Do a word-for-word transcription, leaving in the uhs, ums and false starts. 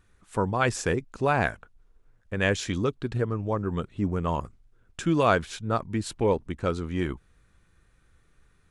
For my sake, glad." And as she looked at him in wonderment, he went on, "Two lives should not be spoilt because of you."